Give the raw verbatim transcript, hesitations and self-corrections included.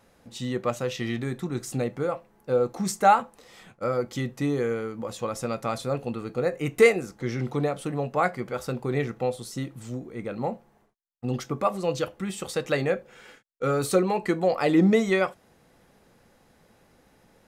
petit passage chez G deux et tout, le sniper. Euh, Kusta, euh, qui était euh, bah, sur la scène internationale qu'on devait connaître. Et Tenz, que je ne connais absolument pas, que personne connaît, je pense aussi vous également. Donc je peux pas vous en dire plus sur cette line-up. Euh, seulement que bon, elle est meilleure